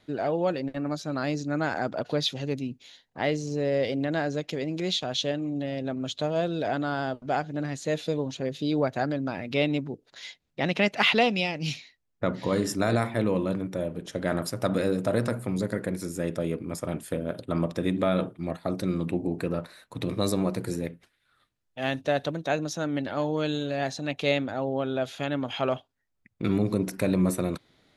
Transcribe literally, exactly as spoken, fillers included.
الاول ان انا مثلا عايز ان انا ابقى كويس في الحته دي. عايز آه، ان انا اذاكر انجليش عشان آه، لما اشتغل انا بعرف ان انا هسافر ومش عارف ايه واتعامل مع اجانب و... يعني كانت احلام يعني. طب كويس. لا لا، حلو والله ان انت بتشجع نفسك. طب طريقتك في المذاكرة كانت ازاي؟ طيب مثلا في لما ابتديت بقى مرحلة النضوج وكده كنت بتنظم وقتك ازاي؟ يعني انت طب انت عايز مثلا من اول سنه كام او ولا في يعني مرحله؟ ممكن تتكلم مثلا